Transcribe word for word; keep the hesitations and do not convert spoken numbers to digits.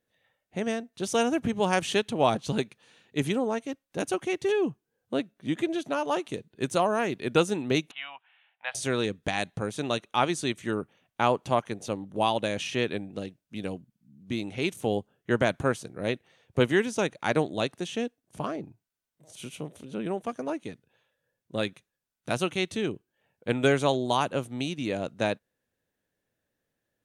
hey, man, just let other people have shit to watch. Like, if you don't like it, that's okay, too. Like, you can just not like it. It's all right. It doesn't make you necessarily a bad person. Like, obviously, if you're out talking some wild-ass shit and, like, you know, being hateful, you're a bad person, right? But if you're just like, I don't like the shit, fine. It's just, you don't fucking like it. Like, that's okay, too. And there's a lot of media that